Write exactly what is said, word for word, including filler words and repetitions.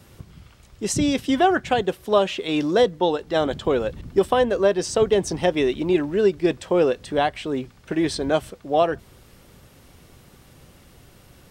You see, if you've ever tried to flush a lead bullet down a toilet, you'll find that lead is so dense and heavy that you need a really good toilet to actually produce enough water.